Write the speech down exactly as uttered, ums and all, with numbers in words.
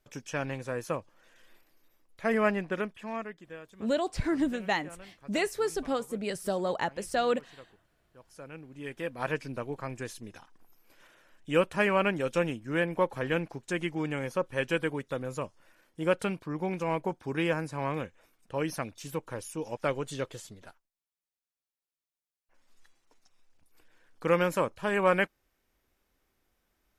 주최한 행사에서 타이완인들은 평화를 기대하지만 Little turn of events. This was supposed to be a solo episode. 역사는 우리에게 말해준다고 강조했습니다. 이어 타이완은 여전히 유엔과 관련 국제기구 운영에서 배제되고 있다면서 이 같은 불공정하고 불의한 상황을 더 이상 지속할 수 없다고 지적했습니다. 그러면서 타이완의